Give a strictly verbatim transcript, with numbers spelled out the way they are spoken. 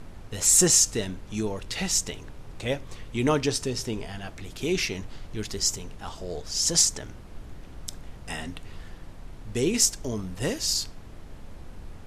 the system you're testing. Okay, you're not just testing an application, you're testing a whole system. And based on this,